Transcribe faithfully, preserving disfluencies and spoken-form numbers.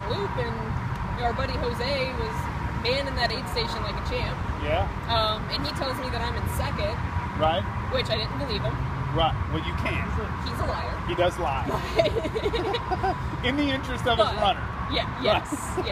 loop, and you know, our buddy Jose was manning that aid station like a champ. Yeah. Um, and he tells me that I'm in second. Right. Which I didn't believe him. Right. Well, you can't. He's a liar. He does lie. In the interest of but, his runner. Yeah. Yes. Right. Yeah.